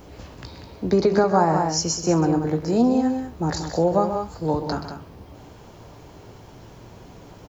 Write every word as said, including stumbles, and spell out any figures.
Береговая система наблюдения Морского флота.